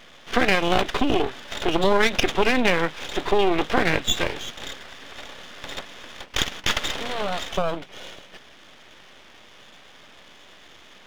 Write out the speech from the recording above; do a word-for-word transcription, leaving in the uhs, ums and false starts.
printhead a lot cooler, because the more ink you put in there, the cooler the printhead stays. Look at that plug.